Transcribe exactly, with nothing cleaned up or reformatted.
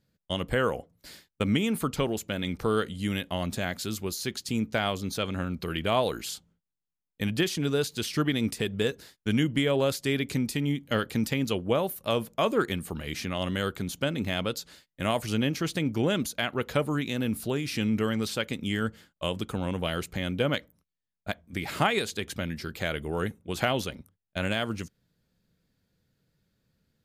on apparel. The mean for total spending per unit on taxes was sixteen thousand seven hundred thirty dollars. In addition to this distributing tidbit, the new B L S data continue, or contains a wealth of other information on American spending habits and offers an interesting glimpse at recovery and inflation during the second year of the coronavirus pandemic. The highest expenditure category was housing, at an average of